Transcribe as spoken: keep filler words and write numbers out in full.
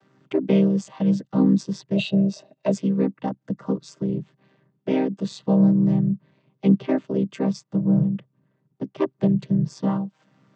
Doctor Bayless had his own suspicions as he ripped up the coat sleeve, bared the swollen limb, and carefully dressed the wound, but kept them to himself.